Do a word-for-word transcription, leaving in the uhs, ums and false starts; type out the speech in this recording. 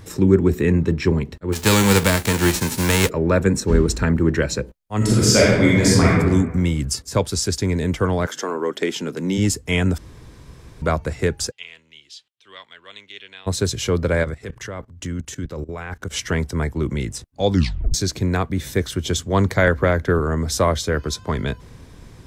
fluid within the joint. I was dealing with a back injury since May eleventh, so it was time to address it. On to the second weakness, my glute medius. This helps assisting in internal external rotation of the knees and the about the hips and knees. Throughout my running gait analysis, it showed that I have a hip drop due to the lack of strength in my glute medius. All these cannot be fixed with just one chiropractor or a massage therapist appointment.